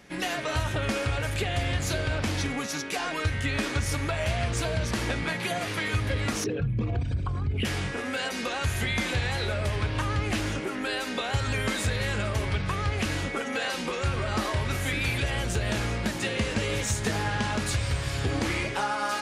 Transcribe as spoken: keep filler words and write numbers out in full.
Never heard of cancer. She wishes God would give us some answers and make her feel peaceful. I remember feeling low, and I remember losing hope, and I remember all the feelings and the day they stopped. We are